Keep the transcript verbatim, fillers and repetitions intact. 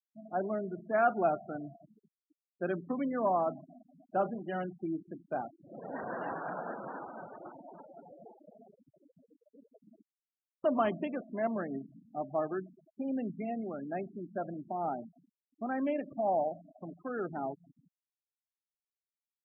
I learned the sad lesson that improving your odds doesn't guarantee success. Some of my biggest memories of Harvard came in January nineteen seventy-five when I made a call from Courier House